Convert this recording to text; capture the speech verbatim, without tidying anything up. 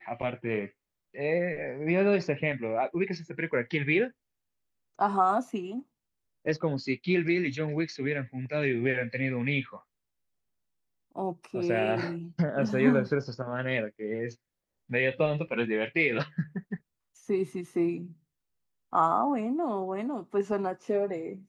Aparte, eh, yo doy este ejemplo. Ah, ¿ubicas esta película Kill Bill? Ajá, sí. Es como si Kill Bill y John Wick se hubieran juntado y hubieran tenido un hijo. Ok. O sea, hasta yo lo expreso de esta manera, que es medio tonto, pero es divertido. Sí, sí, sí. Ah, bueno, bueno, pues suena chévere.